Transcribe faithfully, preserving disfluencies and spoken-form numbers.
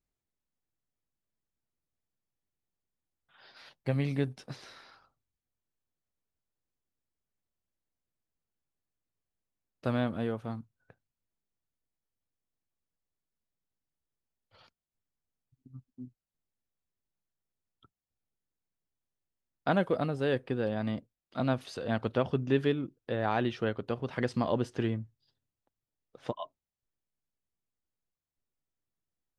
جميل جدا. تمام، ايوه فاهم. انا كو انا زيك كده يعني. انا في س... يعني كنت باخد ليفل آه، عالي شويه، كنت باخد حاجه اسمها اب ستريم. ف